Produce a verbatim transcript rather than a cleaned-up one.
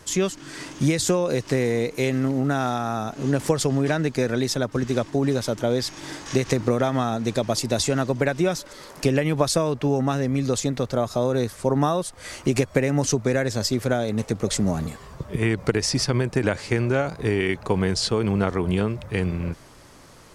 Y eso este, en una, un esfuerzo muy grande que realiza las políticas públicas a través de este programa de capacitación a cooperativas, que el año pasado tuvo más de mil doscientos trabajadores formados y que esperemos superar esa cifra en este próximo año. Eh, precisamente la agenda eh, comenzó en una reunión en